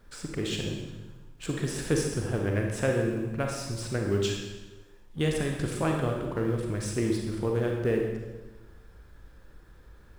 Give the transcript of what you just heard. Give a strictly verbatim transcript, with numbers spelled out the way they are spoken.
Execution shook his fist to heaven and said in blasphemous language, "Yes, I defy God to carry off my slaves before they are dead."